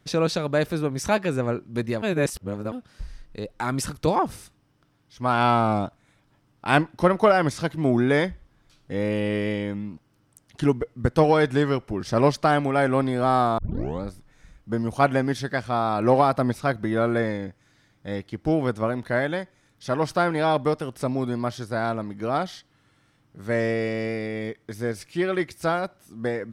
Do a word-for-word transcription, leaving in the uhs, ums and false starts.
שלוש ארבע אפס במשחק הזה, אבל בדיעבד, היה משחק טורף. שמע, קודם כל היה משחק מעולה, כאילו בתור אוהד ליברפול, שלוש שתיים אולי לא נראה, במיוחד למי שככה לא ראה את המשחק בגלל כיפור ודברים כאלה, שלוש שתיים נראה הרבה יותר צמוד ממה שזה היה על המגרש, וזה הזכיר לי קצת,